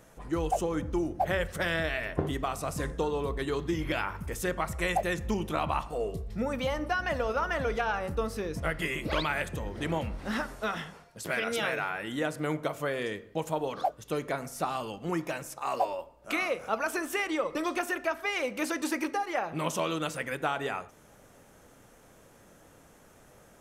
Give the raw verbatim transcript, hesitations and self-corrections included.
Yo soy tu jefe y vas a hacer todo lo que yo diga. Que sepas que este es tu trabajo. Muy bien, dámelo, dámelo ya, entonces. Aquí, toma esto, Dimon. Espera, Genial. espera, y hazme un café, por favor. Estoy cansado, muy cansado. ¿Qué? ¿Hablas en serio? Tengo que hacer café, que soy tu secretaria. No solo una secretaria.